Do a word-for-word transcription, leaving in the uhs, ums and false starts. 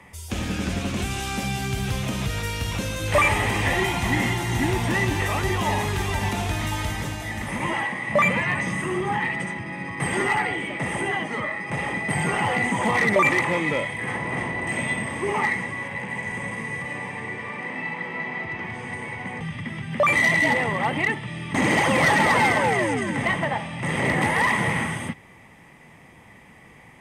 狩りの時間だ。手を上げる。中だ。